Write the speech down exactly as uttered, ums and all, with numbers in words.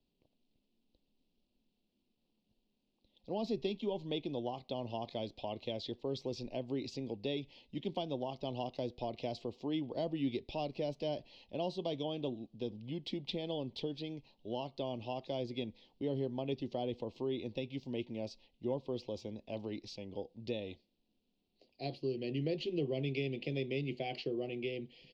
I want to say thank you all for making the Locked On Hawkeyes podcast your first listen every single day. You can find the Locked On Hawkeyes podcast for free wherever you get podcast at, and also by going to the YouTube channel and searching Locked On Hawkeyes. Again, we are here Monday through Friday for free, and thank you for making us your first listen every single day. Absolutely, man. You mentioned the running game and can they manufacture a running game?